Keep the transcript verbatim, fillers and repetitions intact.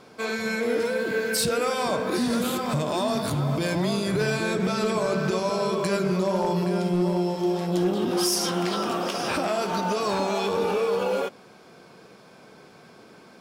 چرا آخ بمیره برا داغ ناموس حق دار